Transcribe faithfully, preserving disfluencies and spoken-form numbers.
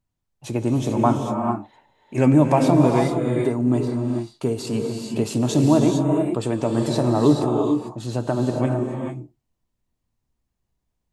Así que tiene un ser humano. Y lo mismo pasa a un bebé de un mes, que si, que si no se muere, pues eventualmente será un adulto. Es exactamente lo mismo.